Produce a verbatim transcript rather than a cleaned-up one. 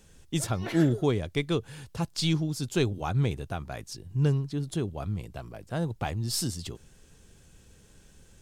一场误会啊，结果它几乎是最完美的蛋白质，能就是最完美的蛋白质，它有百分之四十九。